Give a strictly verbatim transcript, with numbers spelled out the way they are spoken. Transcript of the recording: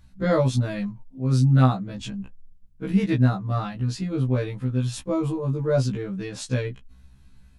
Beryl's name was not mentioned, but he did not mind, as he was waiting for the disposal of the residue of the estate.